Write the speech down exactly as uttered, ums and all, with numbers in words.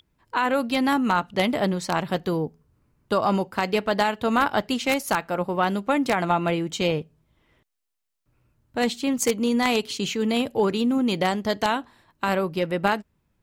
આરોગ્યના માપદંડ અનુસાર હતું. તો અમુક ખાદ્ય પદાર્થોમાં અતિશય સાકર હોવાનું પણ જાણવા મળ્યું છે. પશ્ચિમ સિડનીના એક શિશુને ઓરીનું નિદાન થતાં આરોગ્ય વિભાગ